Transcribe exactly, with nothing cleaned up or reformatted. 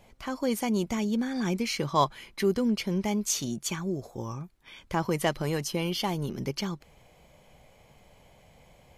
他会在你大姨妈来的时候主动承担起家务活，他会在朋友圈晒你们的照片。